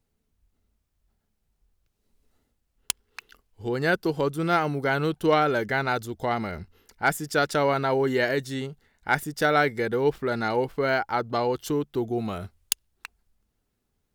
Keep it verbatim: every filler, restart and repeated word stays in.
Ho nye toxɔdunu amuganutoa le Ghana dukɔa me. Asitsatsa wɔnawo yia edzi. Asitsala geɖewo ƒlena woƒe agbawo tso Togo me.